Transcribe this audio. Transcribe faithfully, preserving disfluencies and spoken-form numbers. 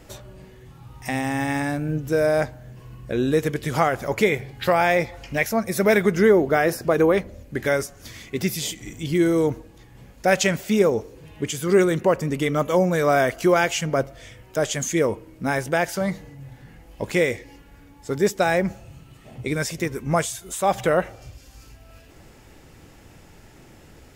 and uh, a little bit too hard. Okay, try next one. It's a very good drill, guys, by the way, because it teaches you touch and feel, which is really important in the game. Not only like Q action, but touch and feel. Nice backswing. Okay, so this time Ignas hit it much softer.